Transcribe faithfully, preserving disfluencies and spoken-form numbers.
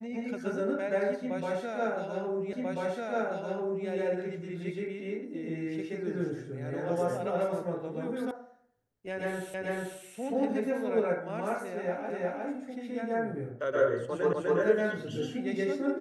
kazanıp belki başka daha başka daha uygun yerlere gidebilecek bir e, şekilde dönüştürüyor. Yani, yani o aslında aramasına kalıyorsa yani, yani, yani son hedef olarak Mars veya Ay'a ay çok şey gelmiyor. Tabii. Son hedef